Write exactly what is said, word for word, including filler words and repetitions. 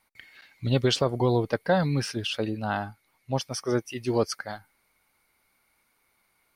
Мне пришла в голову такая мысль шальная, можно сказать, идиотская.